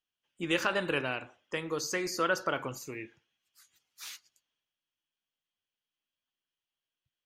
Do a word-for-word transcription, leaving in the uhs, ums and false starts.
y deja de enredar. Tengo seis horas para construir.